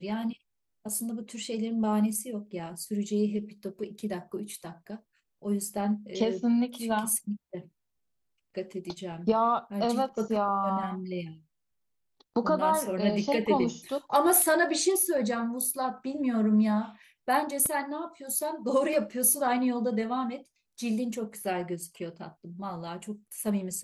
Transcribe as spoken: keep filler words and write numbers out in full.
Yani aslında bu tür şeylerin bahanesi yok ya. Süreceği happy topu iki dakika, üç dakika. O yüzden e, Kesinlikle. kesinlikle dikkat edeceğim. Ya Ha, cilt evet bakımı ya. önemli yani. Bu Bundan kadar sonra e, şey dikkat edin. konuştuk. Ama sana bir şey söyleyeceğim Vuslat, bilmiyorum ya. Bence sen ne yapıyorsan doğru yapıyorsun. Aynı yolda devam et. Cildin çok güzel gözüküyor tatlım. Vallahi çok samimi